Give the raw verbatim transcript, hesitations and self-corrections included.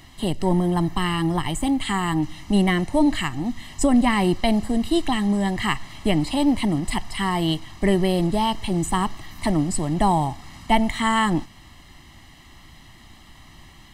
เขตตัวเมืองลำปางหลายเส้นทางมีน้ำท่วมขังส่วนใหญ่เป็นพื้นที่กลางเมืองค่ะอย่างเช่นถนนฉัตรชัยบริเวณแยกเพ็ญทรัพย์ถนนสวนดอกด้านข้าง